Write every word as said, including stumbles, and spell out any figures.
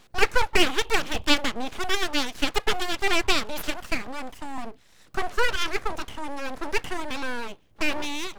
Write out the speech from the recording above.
แล้วคุณปล่อยให้เกิดเหตุการณ์แบบนี้ขึ้นได้ยังไงคะจะเป็นยังไงก็แล้วแต่ดิฉันขอเงินคืนคุณพูดเองว่าคุณจะคืนเงินคุณก็คืนมาเลยตามนี้